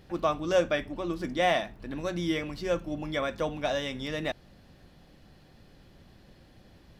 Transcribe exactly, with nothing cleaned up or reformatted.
กูตอนกูเลิกไปกูก็รู้สึกแย่แต่มันก็ดีเองมึงเชื่อกูมึงอย่ามาจมกับอะไรอย่างนี้เลยเนี่ย